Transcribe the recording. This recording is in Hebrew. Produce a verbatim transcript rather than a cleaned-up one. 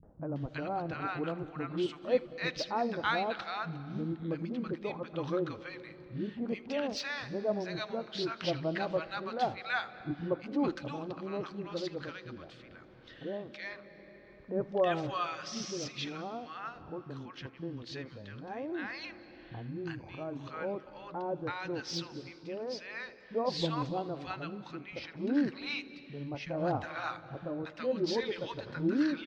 על המטרה, אנחנו כולנו סוגרים עץ עין אחד ומתמקדים בתוך הכוונת. ואם תרצה, זה גם המושג של כוונה בתפילה. התמקדות, אבל אנחנו לא עושים כרגע בתפילה. כן? איפה השיא של התנועה? ככל שאני מוצא יותר את העיניים, אני אוכל לראות עד הסוף, אם תרצה, סוף במובן הרוחני של תכלית, של מטרה. אתה רוצה לראות את התכלית